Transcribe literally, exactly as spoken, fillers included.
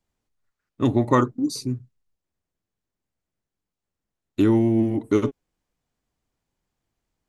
Não, concordo com você. Eu, eu